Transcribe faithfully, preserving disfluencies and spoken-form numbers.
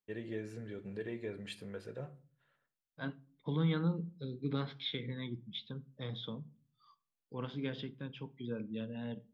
Yeri gezdim diyordun. Nereye gezmiştin mesela? Ben Polonya'nın e, Gdansk şehrine gitmiştim en son. Orası gerçekten çok güzeldi. Yani eğer